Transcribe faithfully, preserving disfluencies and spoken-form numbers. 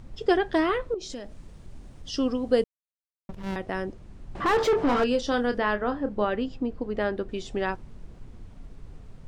کی داره غرق میشه. شروع به کردند. هرچه پاهایشان را در راه باریک میکوبیدند و پیش میرفت.